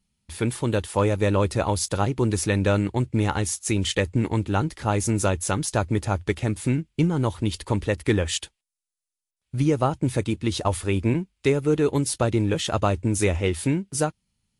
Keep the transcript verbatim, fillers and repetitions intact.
fünfhundert Feuerwehrleute aus drei Bundesländern und mehr als zehn Städten und Landkreisen seit Samstagmittag bekämpfen, immer noch nicht komplett gelöscht. Wir warten vergeblich auf Regen, der würde uns bei den Löscharbeiten sehr helfen, sagt